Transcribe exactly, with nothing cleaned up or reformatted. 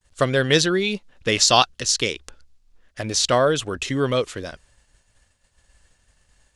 From their misery, they sought escape, and the stars were too remote for them.